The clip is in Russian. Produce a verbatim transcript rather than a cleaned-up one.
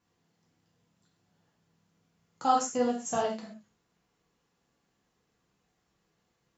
как сделать сальто